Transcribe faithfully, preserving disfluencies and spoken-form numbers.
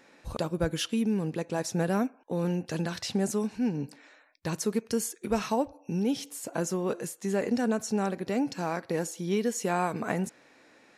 darüber geschrieben und Black Lives Matter. Und dann dachte ich mir so, hm, dazu gibt es überhaupt nichts. Also ist dieser internationale Gedenktag, der ist jedes Jahr am einundzwanzigsten